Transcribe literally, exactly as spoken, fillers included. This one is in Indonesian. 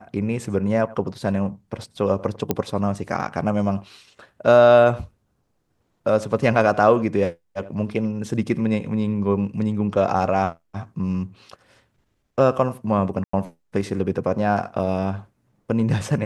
ini sebenarnya keputusan yang cukup personal sih Kak, karena memang uh, uh, seperti yang Kakak tahu gitu ya, mungkin sedikit menyinggung menyinggung ke arah um, uh, konf bukan konflik sih, lebih tepatnya uh, penindasan